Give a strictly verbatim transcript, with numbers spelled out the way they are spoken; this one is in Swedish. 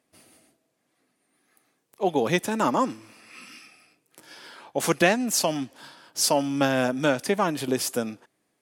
Och gå och hitta en annan. Och för den som, som möter evangelisten